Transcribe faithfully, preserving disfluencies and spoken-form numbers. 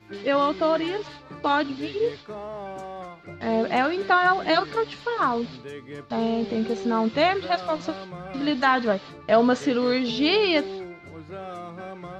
eu autorizo, pode vir. É, é, então, é, é o que eu te falo. Tem, tem que assinar um termo de responsabilidade. Vai. É uma cirurgia